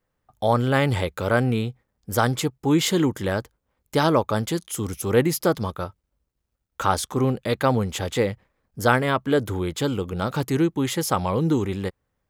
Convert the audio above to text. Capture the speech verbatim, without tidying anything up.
Online हॅकरांनी जांचे पयशे लुटल्यात त्या लोकांचे चुरचुरे दिसतात म्हाका. खास करून एका मनशाचे जाणें आपल्या धुवेच्या लग्नाखातीरूय पयशे सांबाळून दवरिल्ले.